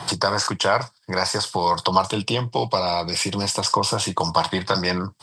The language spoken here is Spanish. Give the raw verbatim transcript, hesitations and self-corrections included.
Si te va a escuchar. Gracias por tomarte el tiempo para decirme estas cosas y compartir también